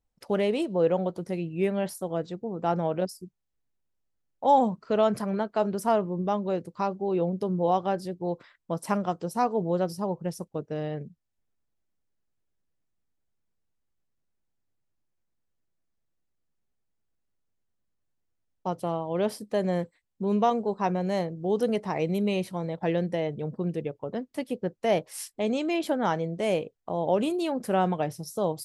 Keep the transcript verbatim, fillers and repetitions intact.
도레미 뭐 이런 것도 되게 유행을 했어가지고 나는 어렸을 어 그런 장난감도 사러 문방구에도 가고 용돈 모아가지고 뭐 장갑도 사고 모자도 사고 그랬었거든. 맞아. 어렸을 때는 문방구 가면은 모든 게 다 애니메이션에 관련된 용품들이었거든. 특히 그때 애니메이션은 아닌데 어, 어린이용 드라마가 있었어.